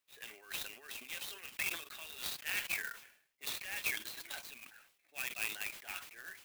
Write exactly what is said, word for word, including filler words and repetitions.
and worse and worse. When you have someone of Beta McCullough's stature, his stature, this is not some fly-by-night doctor.